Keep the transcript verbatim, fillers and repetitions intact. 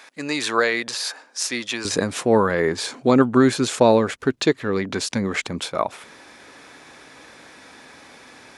In these raids, sieges, and forays, one of Bruce's followers particularly distinguished himself.